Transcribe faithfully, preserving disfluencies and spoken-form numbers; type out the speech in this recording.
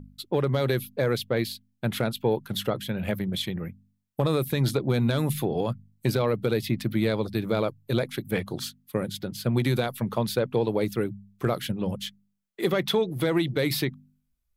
automotive, aerospace, and transport, construction, and heavy machinery. One of the things that we're known for is our ability to be able to develop electric vehicles, for instance, and we do that from concept all the way through production launch. If I talk very basic